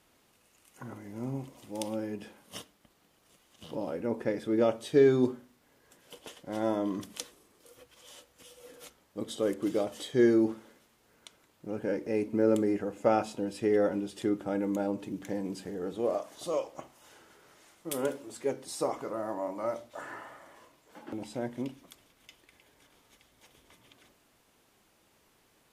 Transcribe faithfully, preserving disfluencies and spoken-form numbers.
There we go, void, void. Okay, so we got two, um, looks like we got two, look at eight millimeter fasteners here, and there's two kind of mounting pins here as well. So, alright, let's get the socket arm on that in a second.